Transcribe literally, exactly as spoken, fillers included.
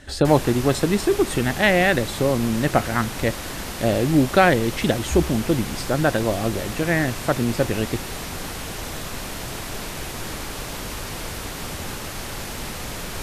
queste volte di questa distribuzione, e adesso ne parla anche eh, Luca e ci dà il suo punto di vista. Andatelo a leggere e fatemi sapere che